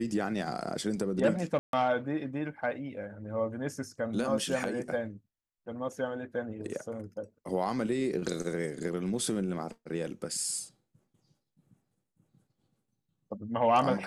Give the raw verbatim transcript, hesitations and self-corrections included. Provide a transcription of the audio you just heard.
اكيد يعني عشان انت يا ابني مدريدي. طب ما دي دي الحقيقة، يعني هو فينيسيوس كان لا ناقص مش يعمل ايه الحقيقة. تاني؟ كان ناقص يعمل ايه تاني يا- السنة اللي فاتت؟ هو عمل ايه غير غير الموسم اللي مع الريال بس؟ طب ما هو عمل عمل